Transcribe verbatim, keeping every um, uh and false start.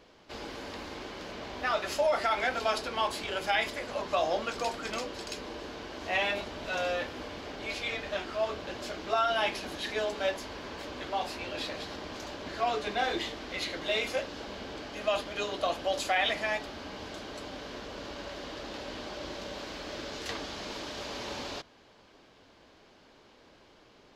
Nou, de voorganger, dat was de MAT vierenvijftig, ook wel hondenkop genoemd. En uh, hier zie je een groot, het belangrijkste verschil met de MAT vierenzestig. De grote neus is gebleven. Die was bedoeld als botsveiligheid.